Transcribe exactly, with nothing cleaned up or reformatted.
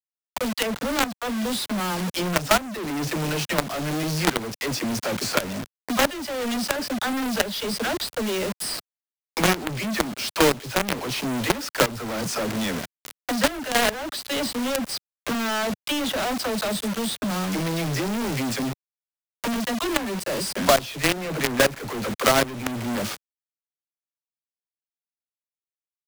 У нас омбудсман. И на самом деле, если мы начнем анализировать эти местописания, мы увидим, что Писание очень резко отзывается о гневе. И мы нигде не увидим поощрение проявлять какой-то праведный гнев.